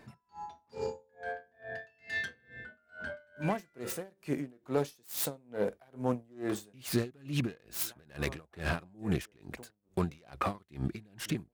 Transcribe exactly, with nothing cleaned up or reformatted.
Moi, je préfère qu'une cloche sonne harmonieuse. Ich selber liebe es, wenn eine Glocke harmonisch klingt und die Akkord im Innern stimmt.